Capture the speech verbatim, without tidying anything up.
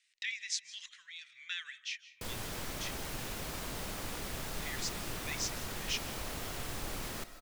Day this mockery of marriage. Here's the basic definition.